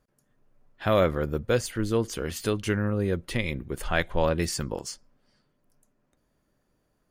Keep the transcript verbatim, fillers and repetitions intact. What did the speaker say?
However, the best results are still generally obtained with high-quality symbols.